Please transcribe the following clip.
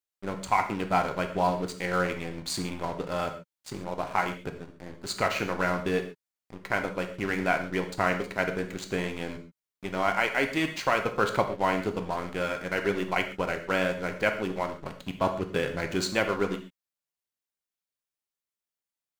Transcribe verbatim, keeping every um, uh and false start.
you know, talking about it like while it was airing and seeing all the uh, seeing all the hype and, and discussion around it, and kind of like hearing that in real time was kind of interesting. And you know, I, I did try the first couple volumes of the manga, and I really liked what I read, and I definitely wanted to like keep up with it, and I just never really